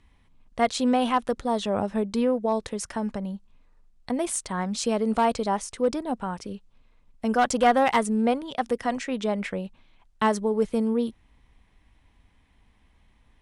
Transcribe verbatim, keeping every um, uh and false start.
that she may have the pleasure of her dear Walter's company, and this time she had invited us to a dinner party, and got together as many of the country gentry as were within reach.